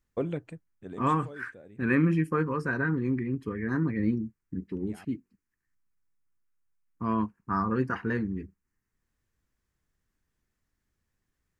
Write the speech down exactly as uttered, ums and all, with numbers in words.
اقول لك كده الام جي اه، خمسة تقريبا. الام جي خمسة اه سعرها مليون جنيه، انتوا يا جدعان مجانين انتوا يعني في. اه، عربية احلام دي.